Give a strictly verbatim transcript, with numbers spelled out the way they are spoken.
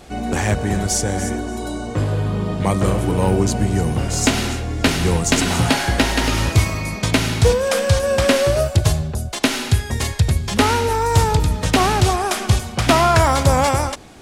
the happy and the sad. My love will always be yours. Yours is mine.